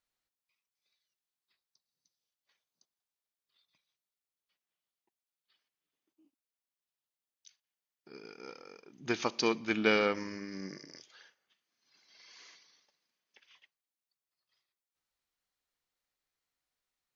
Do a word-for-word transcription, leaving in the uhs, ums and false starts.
Eh, del fatto del... mm,